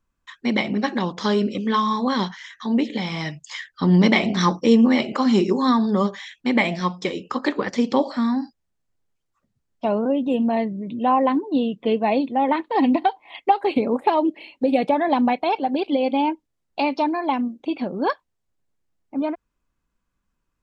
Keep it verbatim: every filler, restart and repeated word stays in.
Mấy bạn mới bắt đầu thi mà em lo quá à. Không biết là ừ, mấy bạn học em mấy bạn có hiểu không nữa, mấy bạn học chị có kết quả thi tốt không? Trời ơi gì mà lo lắng gì kỳ vậy, lo lắng là nó nó có hiểu không? Bây giờ cho nó làm bài test là biết liền em. Em cho nó làm thi thử á, em cho nó